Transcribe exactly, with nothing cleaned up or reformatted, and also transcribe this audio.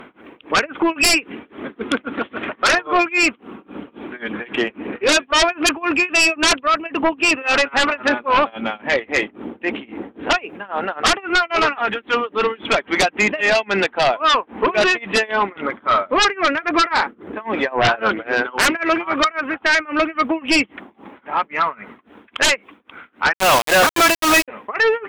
What is Cool Gate? What is Cool Gate? Okay. Your province is Cool Gate. You have not brought me to Cool Gate or in San Francisco. No, no, no. Hey, hey, Dickie. Hey. No, no, no. What is no, no, no, no. Just a little respect. We got D J Elm in the car. Oh, who we got is D J Elm in the car. Who are you? Another Gora. Don't yell at him, man. I'm not looking for Goras this time. I'm looking for Cool Gate. Stop yelling. Hey. I know. I know. What is